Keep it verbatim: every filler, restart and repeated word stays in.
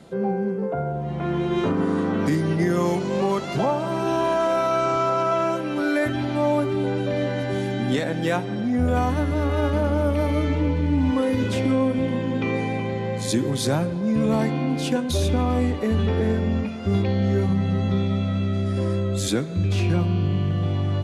Tình yêu một thoáng lên ngôi nhẹ nhàng như áng mây trôi, dịu dàng như ánh trăng soi êm êm hương yêu dâng trăng